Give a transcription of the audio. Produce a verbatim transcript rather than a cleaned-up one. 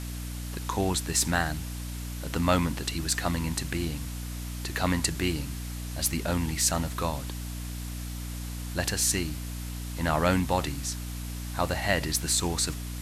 that caused this man, at the moment that he was coming into being, to come into being as the only Son of God. Let us see, in our own bodies, how the head is the source of